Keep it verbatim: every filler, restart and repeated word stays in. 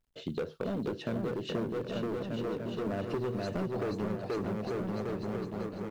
yaşayacağız falan. Geçen de şey, şey, şey, merkez ofisten koordinat koordinat koordinat